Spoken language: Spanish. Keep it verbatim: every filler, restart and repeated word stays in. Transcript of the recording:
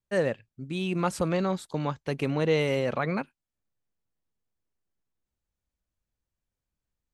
de ver. Vi más o menos como hasta que muere Ragnar.